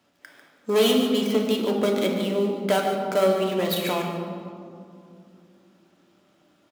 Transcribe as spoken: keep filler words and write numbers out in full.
Lane recently opened a new Dak Galbi restaurant.